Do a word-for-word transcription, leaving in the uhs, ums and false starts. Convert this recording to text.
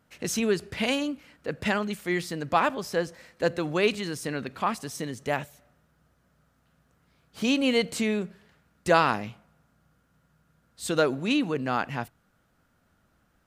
As he was paying the penalty for your sin. The Bible says that the wages of sin, or the cost of sin, is death. He needed to die so that we would not have to.